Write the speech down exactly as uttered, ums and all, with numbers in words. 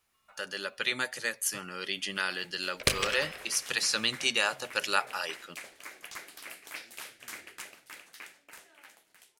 Si tratta della prima creazione originale dell'autore espressamente ideata per la Icon.